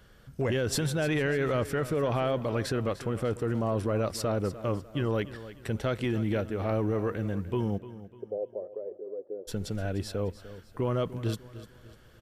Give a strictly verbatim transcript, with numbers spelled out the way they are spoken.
Where? Yeah, the Cincinnati area, uh, Fairfield, Ohio, but like I said, about twenty-five, thirty miles right outside of, of, you know, like Kentucky, then you got the Ohio River, and then boom, Cincinnati. So growing up, just